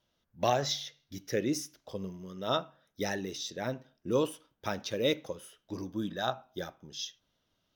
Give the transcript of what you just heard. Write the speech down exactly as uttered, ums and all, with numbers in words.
Baş gitarist konumuna yerleştiren Los Pancharecos grubuyla yapmış.